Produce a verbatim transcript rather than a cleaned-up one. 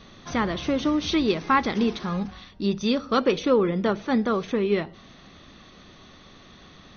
下的税收事业发展历程以及河北税务人的奋斗岁月。